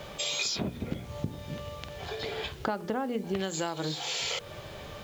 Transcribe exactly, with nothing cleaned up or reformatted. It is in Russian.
как дрались динозавры.